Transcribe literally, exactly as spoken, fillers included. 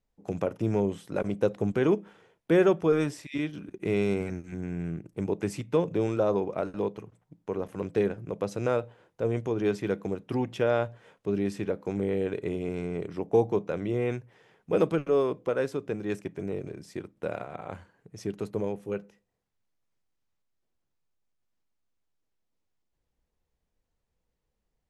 compartimos la mitad con Perú, pero puedes ir en, en botecito de un lado al otro, por la frontera, no pasa nada. También podrías ir a comer trucha, podrías ir a comer eh, rococo también. Bueno, pero para eso tendrías que tener cierta, cierto estómago fuerte.